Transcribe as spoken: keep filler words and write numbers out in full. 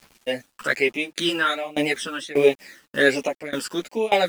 takiej piłki, no ale one nie przynosiły, że tak powiem, skutku, ale